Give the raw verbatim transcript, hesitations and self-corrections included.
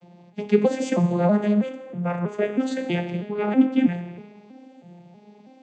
¿En qué posición jugaba David? Barrufel no sabía que jugaba ni quién era.